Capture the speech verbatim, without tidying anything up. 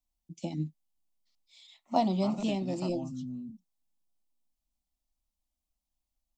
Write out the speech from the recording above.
entiendo. Bueno, yo Aparte entiendo, tienes Diego. algún